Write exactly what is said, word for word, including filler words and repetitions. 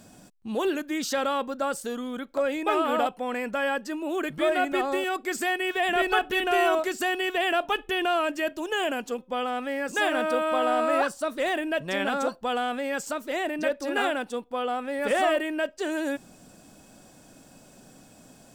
ਮੁੱਲ ਦੀ ਸ਼ਰਾਬ ਦਾ ਸਰੂਰ ਕੋਈ ਨਾ ਭੰਗੜਾ ਪਾਉਣੇ ਦਾ ਅੱਜ ਮੂੜ ਕੋਈ ਨਾ ਪੀਤਿਓ ਕਿਸੇ ਨਹੀਂ ਵੇਣਾ ਪੱਟਣਾ ਕਿਸੇ ਨਹੀਂ ਵੇਣਾ ਪੱਟਣਾ ਜੇ ਤੂੰ ਨੈਣਾ ਚੋਂ ਪਲਾਵੇਂ ਅਸਾਂ ਨੈਣਾ ਚੋਂ ਪਲਾਵੇਂ ਅਸਾਂ ਫੇਰ ਨੱਚਣਾ ਚੋਂ ਪਲਾਵੇਂ ਅਸਾਂ ਫੇਰ ਨੱਚਣਾ ਨੈਣਾ ਚੋਂ ਪਲਾਵੇਂ ਅਸਾਂ ਫੇਰ ਨੱਚ